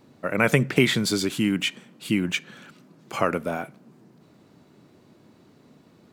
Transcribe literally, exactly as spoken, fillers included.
And I think patience is a huge, huge part of that.